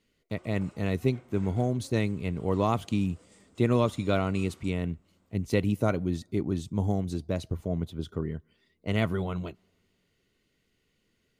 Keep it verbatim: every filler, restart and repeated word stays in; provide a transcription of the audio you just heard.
And and I think the Mahomes thing and Orlovsky, Dan Orlovsky got on E S P N and said he thought it was it was Mahomes' best performance of his career. And everyone went,